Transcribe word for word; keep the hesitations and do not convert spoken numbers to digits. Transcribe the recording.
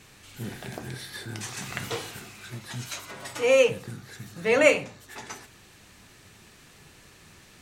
Ty, Vili.